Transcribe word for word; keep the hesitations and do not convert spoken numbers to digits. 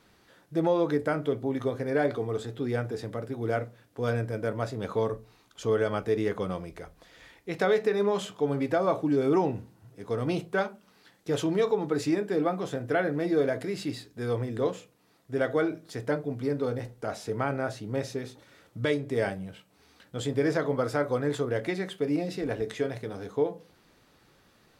de modo que tanto el público en general como los estudiantes en particular puedan entender más y mejor sobre la materia económica. Esta vez tenemos como invitado a Julio de Brún, economista, que asumió como presidente del Banco Central en medio de la crisis de dos mil dos, de la cual se están cumpliendo en estas semanas y meses veinte años. Nos interesa conversar con él sobre aquella experiencia y las lecciones que nos dejó,